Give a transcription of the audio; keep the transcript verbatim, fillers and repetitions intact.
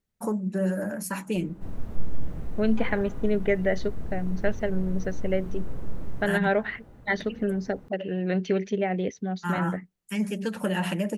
خد ساعتين. وانتي حمستيني بجد اشوف مسلسل من المسلسلات دي. فانا آه، هروح اشوف المسلسل اللي انتي قلتي لي عليه اسمه عثمان آه. ده. انت تدخلي على الحاجات